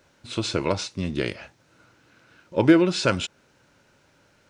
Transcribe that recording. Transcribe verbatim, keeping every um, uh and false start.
co se vlastně děje. Objevil jsem